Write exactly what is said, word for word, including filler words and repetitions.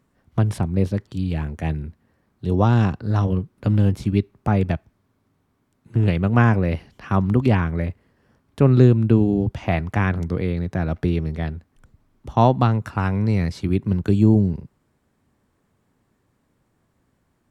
มันสำเร็จสักกี่อย่างกันหรือว่าเราดำเนินชีวิตไปแบบเหนื่อยมากๆเลยทำทุกอย่างเลยจนลืมดูแผนการของตัวเองในแต่ละปีเหมือนกันเพราะบางครั้งเนี่ยชีวิตมันก็ยุ่ง